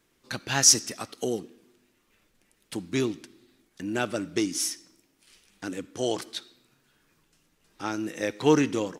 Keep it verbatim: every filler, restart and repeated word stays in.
capacity at all to build a naval base and a port and a corridor